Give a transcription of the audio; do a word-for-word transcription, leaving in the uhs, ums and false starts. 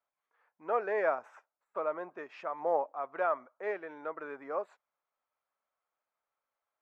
No leas solamente llamó a Abraham él en el nombre de Dios,